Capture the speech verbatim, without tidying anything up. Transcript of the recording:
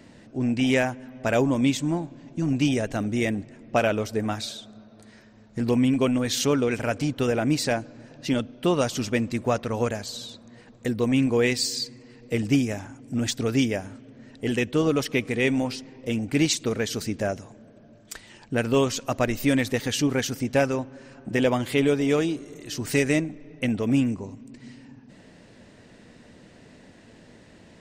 Un día para uno mismo y un día también para los demás. El domingo no es solo el ratito de la misa, sino todas sus veinticuatro horas. El domingo es el día, nuestro día, el de todos los que creemos en Cristo resucitado. Las dos apariciones de Jesús resucitado del Evangelio de hoy suceden en domingo.